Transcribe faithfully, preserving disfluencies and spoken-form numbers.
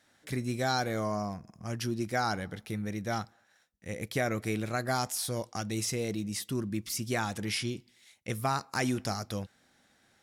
criticare o a giudicare, perché in verità è, è chiaro che il ragazzo ha dei seri disturbi psichiatrici e va aiutato.